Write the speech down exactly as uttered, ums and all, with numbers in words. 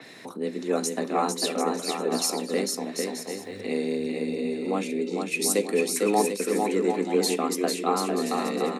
des vidéos Instagram sur la santé. Et moi, je lui ai dit, je sais que tout le monde peut publier des vidéos sur Instagram.